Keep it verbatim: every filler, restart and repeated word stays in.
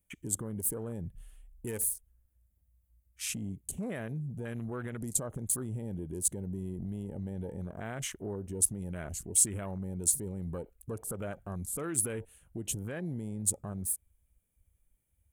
is going to fill in. If she can, then we're going to be talking three-handed. It's going to be me, Amanda, and Ash, or just me and Ash. We'll see how Amanda's feeling, but look for that on Thursday, which then means on